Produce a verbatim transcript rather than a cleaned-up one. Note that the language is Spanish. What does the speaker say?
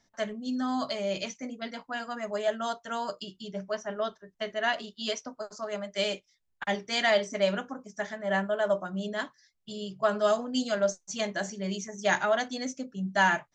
termino eh, este nivel de juego, me voy al otro y, y después al otro, etcétera. Y, y esto pues obviamente altera el cerebro porque está generando la dopamina, y cuando a un niño lo sientas y le dices, ya, ahora tienes que pintar,